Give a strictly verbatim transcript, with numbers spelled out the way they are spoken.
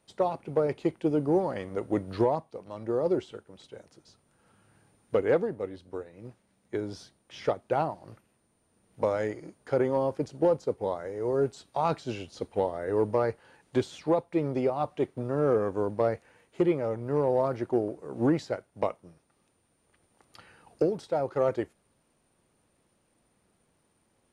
stopped by a kick to the groin that would drop them under other circumstances. But everybody's brain is shut down by cutting off its blood supply or its oxygen supply, or by disrupting the optic nerve, or by hitting a neurological reset button. Old-style karate